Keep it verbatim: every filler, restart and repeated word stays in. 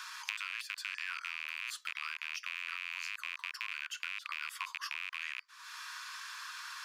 unterrichtete er im berufsbegleitenden Studiengang Musik- und Kulturmanagement an der Fachhochschule Bremen.